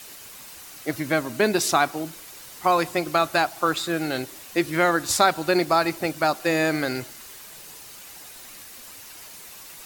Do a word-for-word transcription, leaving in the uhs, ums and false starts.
If you've ever been discipled, probably think about that person. And if you've ever discipled anybody, think about them. And